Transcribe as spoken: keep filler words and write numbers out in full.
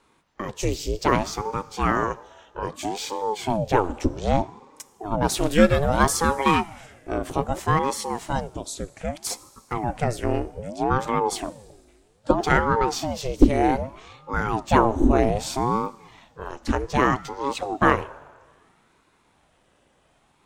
tu sais car il semble bien, tu sais, monsieur Garoutourier. Remercions Dieu de nous rassembler, euh, francophones et sinophones, pour ce culte à l'occasion du dimanche de la mission. Donc,我们星期天来教会时，呃，参加主日崇拜。